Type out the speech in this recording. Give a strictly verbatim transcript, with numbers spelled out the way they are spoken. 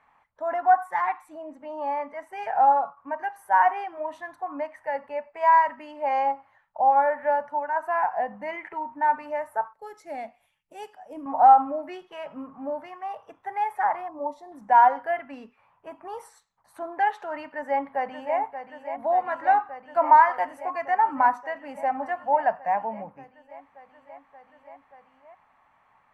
थोड़े बहुत sad scenes भी हैं, जैसे अ, मतलब सारे इमोशंस को मिक्स करके प्यार भी है और अ, थोड़ा सा अ, दिल टूटना भी है, सब कुछ है। एक मूवी के मूवी में इतने सारे इमोशंस डालकर भी इतनी स- सुंदर स्टोरी प्रेजेंट करी है, वो मतलब कमाल का, जिसको कहते हैं ना मास्टरपीस है, मुझे वो लगता है वो मूवी।